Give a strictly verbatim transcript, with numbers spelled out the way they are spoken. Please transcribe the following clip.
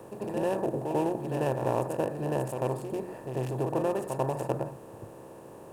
jiného úkolu, jiné práce, jiné starosti, než zdokonalit sama sebe.